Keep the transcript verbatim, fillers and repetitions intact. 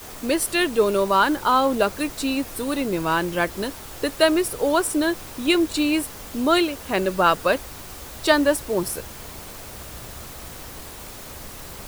Mister Donovan آو لۄکٕٹۍ چیز ژوٗرِ نِوان رٹنہٕ تہٕ تٔمِس اوس نہٕ یم چیز مٔلۍ ہینہٕ باپت چندس پونٛسہٕ۔